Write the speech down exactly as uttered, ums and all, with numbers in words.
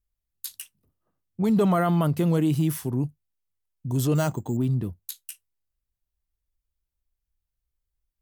Windo mara mma nke nwere ihe ifuru guzo n'akụkụ windo.